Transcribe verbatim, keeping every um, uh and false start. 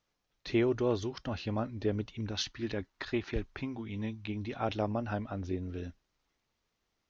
Theodor sucht noch jemanden, der mit ihm das Spiel der Krefeld Pinguine gegen die Adler Mannheim ansehen will.